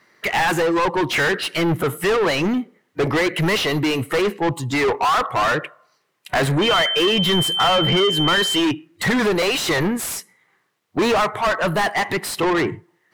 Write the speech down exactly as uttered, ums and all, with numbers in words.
as a local church in fulfilling the Great Commission, being faithful to do our part, as we are agents of his mercy to the nations, we are part of that epic story.